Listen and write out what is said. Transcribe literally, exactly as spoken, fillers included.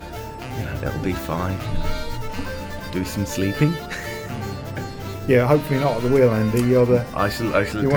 you know, it'll be fine. Do some sleeping. Yeah, hopefully not at the wheel, Andy. You're the. I shall. I shall.